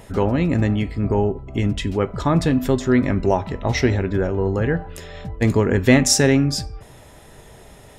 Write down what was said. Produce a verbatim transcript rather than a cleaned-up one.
going, and then you can go into web content filtering and block it. I'll show you how to do that a little later. Then go to advanced settings,